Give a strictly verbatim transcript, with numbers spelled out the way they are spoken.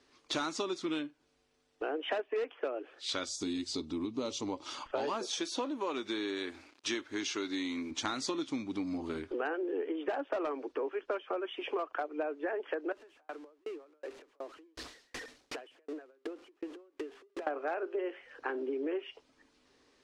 چند سالتونه؟ من شصت و یک سال. شصت و یک سال. درود بر شما. آقا از چه سالی وارد جبهه شدین؟ چند سالتون بود اون موقع؟ من هجده سالم بود. توفیق داشت حالا شش ماه قبل از جنگ خدمت سربازی حالا اتفاقی لشکر نود و دو تیپ دو در غرب اندیمشق